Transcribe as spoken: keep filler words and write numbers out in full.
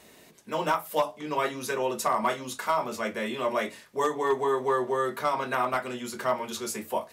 No, not fuck. You know, I use that all the time. I use commas like that. You know, I'm like, word, word, word, word, word, comma. Now I'm not going to use a comma. I'm just going to say fuck.